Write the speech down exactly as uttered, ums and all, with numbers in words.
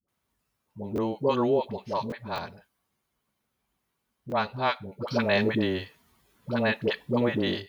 ผมดูก็รู้ว่าผมสอบไม่ผ่านบางภาคคะแนนไม่ดีคะแนนเก็บก็ไม่ดี